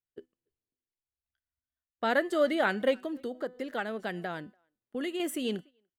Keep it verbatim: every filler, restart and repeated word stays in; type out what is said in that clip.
பரஞ்சோதி அன்றைக்கும் தூக்கத்தில் கனவு கண்டான். புலிகேசியின்